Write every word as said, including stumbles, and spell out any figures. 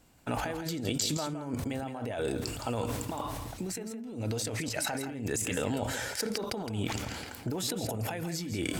あの ファイブジー の一番の目玉であるあの、まあ、無線の部分がどうしてもフィーチャーされるんですけれども、それとともにどうしてもこの ファイブジー で